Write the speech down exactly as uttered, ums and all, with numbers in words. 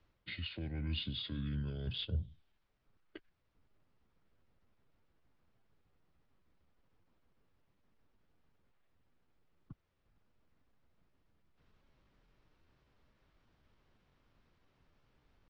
Bir şey sorabilirsin istediğin ne varsa.